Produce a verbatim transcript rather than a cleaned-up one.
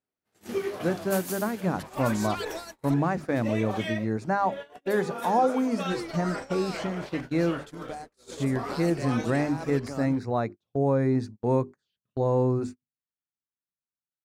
that uh, that I got from uh, from my family over the years. Now, there's always this temptation to give to your kids and grandkids things like toys, books, clothes.